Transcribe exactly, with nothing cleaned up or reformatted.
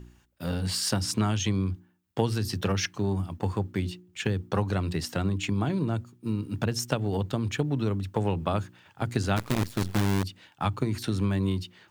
sa snažím pozrieť si trošku a pochopiť, čo je program tej strany, či majú na predstavu o tom, čo budú robiť po voľbách, aké zákony chcú zmeniť, ako ich chcú zmeniť.